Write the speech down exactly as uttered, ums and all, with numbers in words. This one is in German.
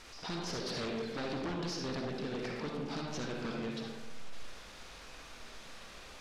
Panzertape, weil die Bundeswehr damit ihre kaputten Panzer repariert.